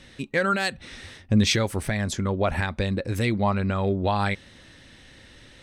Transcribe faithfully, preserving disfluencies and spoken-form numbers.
The internet and the show for fans who know what happened. They want to know why.